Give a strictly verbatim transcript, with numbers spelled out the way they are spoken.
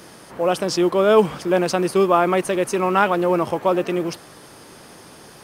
Jolasten ziguko dugu, lehen esan dizut, ba, emaitzek etzien honak, baina bueno, joko aldetik nik uste